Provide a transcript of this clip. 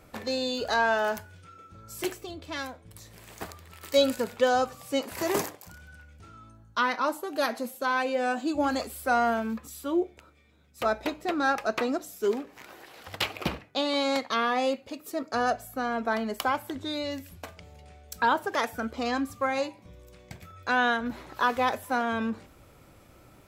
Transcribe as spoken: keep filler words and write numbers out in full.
the uh, sixteen count things of Dove Sensitive. I also got Josiah, he wanted some soup. So I picked him up a thing of soup. And I picked him up some Vienna sausages. I also got some Pam spray. Um, I got some